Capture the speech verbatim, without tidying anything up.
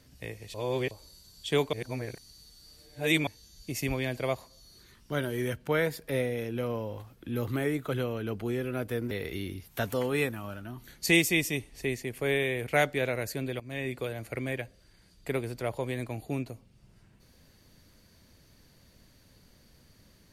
Eh, yo llego a comer. Hicimos bien el trabajo. Bueno, y después eh, lo, los médicos lo, lo pudieron atender y está todo bien ahora, ¿no? Sí, sí, sí, sí, sí. Fue rápida la reacción de los médicos, de la enfermera. Creo que se trabajó bien en conjunto.